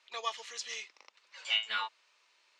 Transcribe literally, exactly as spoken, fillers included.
No waffle frisbee. No.